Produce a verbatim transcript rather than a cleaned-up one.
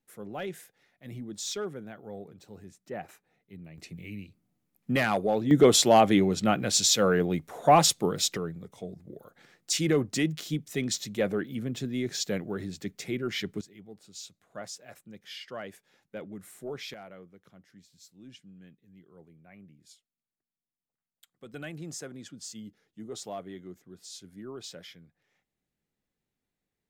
for life, and he would serve in that role until his death in nineteen eighty. Now, while Yugoslavia was not necessarily prosperous during the Cold War, Tito did keep things together even to the extent where his dictatorship was able to suppress ethnic strife that would foreshadow the country's disillusionment in the early nineties. But the nineteen seventies would see Yugoslavia go through a severe recession